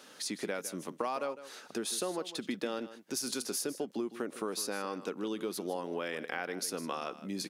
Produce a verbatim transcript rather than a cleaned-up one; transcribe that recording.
So you could add some vibrato. There's so much to be done. This is just a simple blueprint for a sound that really goes a long way in adding some uh, music